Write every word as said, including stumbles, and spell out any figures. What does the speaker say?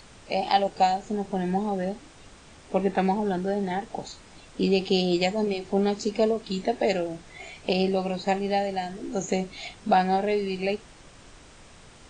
eh, alocadas si nos ponemos a ver, porque estamos hablando de Narcos y de que ella también fue una chica loquita, pero eh, logró salir adelante. Entonces van a revivir la